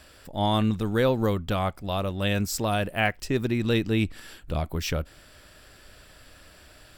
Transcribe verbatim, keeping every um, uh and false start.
on the railroad dock. A lot of landslide activity lately. Dock was shut